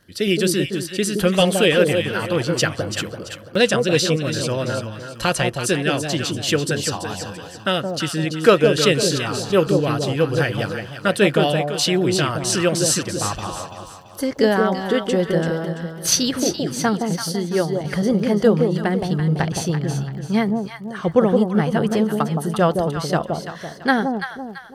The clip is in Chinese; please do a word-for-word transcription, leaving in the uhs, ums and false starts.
这题就是其实囤房税 二点零 啊都已经讲很久了，我在讲这个新闻的时候呢，它才正要进行修正草案。那其实各个县市啊、六都啊，其实都不太一样。那最高七户以上适用是 四点八趴。这个啊，我就觉得七户以上才适用、欸，可是你看，对我们一般平民百姓啊，你看好不容易买到一间房子就要投效了，那